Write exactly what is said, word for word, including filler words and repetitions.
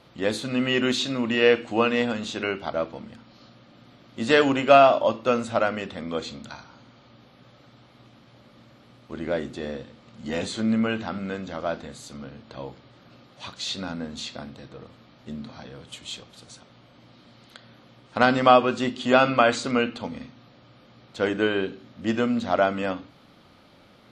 예수님이 이루신 우리의 구원의 현실을 바라보며 이제 우리가 어떤 사람이 된 것인가? 우리가 이제 예수님을 닮는 자가 됐음을 더욱 확신하는 시간 되도록 인도하여 주시옵소서. 하나님 아버지, 귀한 말씀을 통해 저희들 믿음 자라며